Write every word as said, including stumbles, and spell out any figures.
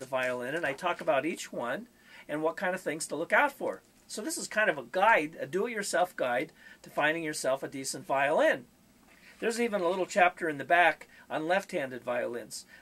the violin, and I talk about each one and what kind of things to look out for. So this is kind of a guide, a do-it-yourself guide to finding yourself a decent violin. There's even a little chapter in the back on left-handed violins.